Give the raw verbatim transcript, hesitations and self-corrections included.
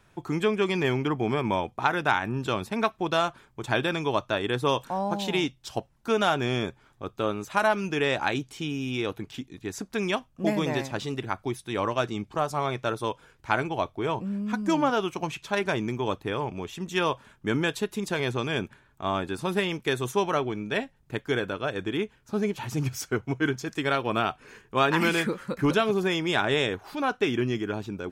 긍정적인 내용들을 보면 뭐 빠르다, 안전, 생각보다 뭐 잘 되는 것 같다. 이래서 어. 확실히 접근하는 어떤 사람들의 아이티의 어떤 기, 습득력 혹은 네네. 이제 자신들이 갖고 있었던 여러 가지 인프라 상황에 따라서 다른 것 같고요. 음. 학교마다도 조금씩 차이가 있는 것 같아요. 뭐 심지어 몇몇 채팅창에서는 어, 이제 선생님께서 수업을 하고 있는데 댓글에다가 애들이 선생님 잘생겼어요. 뭐 이런 채팅을 하거나 뭐 아니면은 아이고. 교장 선생님이 아예 훈화 때 이런 얘기를 하신다고.